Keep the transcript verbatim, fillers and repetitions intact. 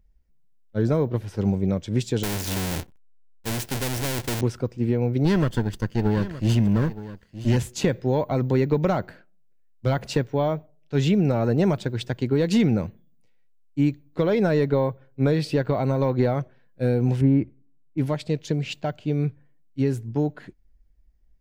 No i znowu profesor mówi, no oczywiście, że jest zimno. I student znowu to błyskotliwie mówi, nie ma czegoś takiego jak zimno, jest ciepło albo jego brak. Brak ciepła to zimno, ale nie ma czegoś takiego jak zimno. I kolejna jego myśl jako analogia yy, mówi, i właśnie czymś takim jest Bóg